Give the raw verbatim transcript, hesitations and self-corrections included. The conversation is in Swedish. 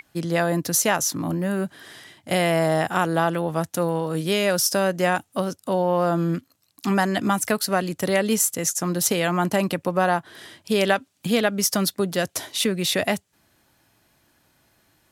vilja och entusiasm. Och nu eh, alla har lovat att ge och stödja. Och, och, men man ska också vara lite realistisk som du säger. Om man tänker på bara hela, hela biståndsbudget tjugo tjugoett.